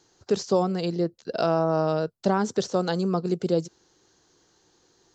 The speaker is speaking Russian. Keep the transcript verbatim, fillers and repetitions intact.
персоны или э, трансперсоны, они могли переодеваться